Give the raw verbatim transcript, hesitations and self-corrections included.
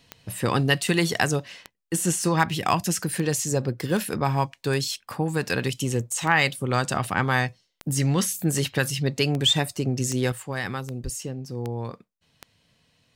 Für. Und natürlich, also ist es so, habe ich auch das Gefühl, dass dieser Begriff überhaupt durch Covid oder durch diese Zeit, wo Leute auf einmal, sie mussten sich plötzlich mit Dingen beschäftigen, die sie ja vorher immer so ein bisschen so